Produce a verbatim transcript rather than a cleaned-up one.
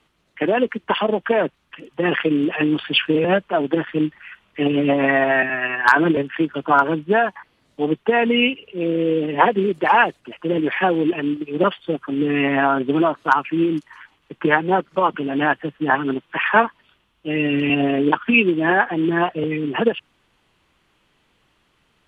كذلك التحركات داخل المستشفيات أو داخل آه عملهم في قطاع غزة. وبالتالي آه هذه ادعاءات الاحتلال يحاول أن يرسخ لزملاء الصحفيين اتهامات باطلة لا أساس لها من الصحة. آه يقيننا أن آه الهدف